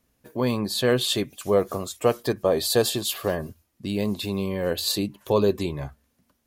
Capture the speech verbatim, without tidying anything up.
Red-winged airships were constructed by Cecil's friend, the engineer Sid Polledina.